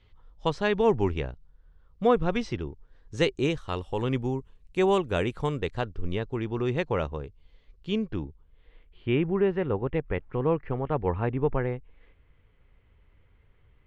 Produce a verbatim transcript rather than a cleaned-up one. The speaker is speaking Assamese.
সঁচাই বৰ বঢ়িয়া! মই ভাবিছিলো যে এই সালসলনিবোৰ কেৱল গাড়ীখন দেখাত ধুনীয়া কৰিবলৈহে কৰা হয়, কিন্তু সেইবোৰে যে লগতে পেট্ৰলৰ ক্ষমতা বঢ়াই দিব পাৰে।